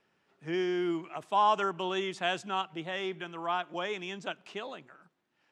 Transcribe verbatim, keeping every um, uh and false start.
who a father believes has not behaved in the right way, and he ends up killing her.